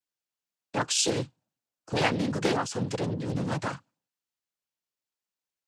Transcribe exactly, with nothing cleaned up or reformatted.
역시 대한민국의 여성들은 유능하다.